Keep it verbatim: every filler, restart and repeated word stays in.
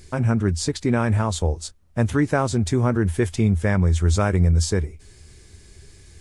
nine hundred sixty-nine households, and three thousand two hundred fifteen families residing in the city.